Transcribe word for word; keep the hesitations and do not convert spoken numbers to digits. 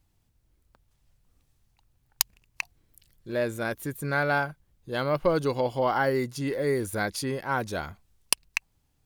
Le zãtitina la, yame ƒe dzoxɔxɔ ayi dzi eye zãtsi adza.